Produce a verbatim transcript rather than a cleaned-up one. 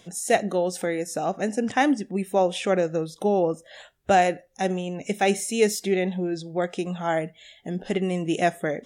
set goals for yourself. And sometimes we fall short of those goals. But I mean, if I see a student who is working hard and putting in the effort,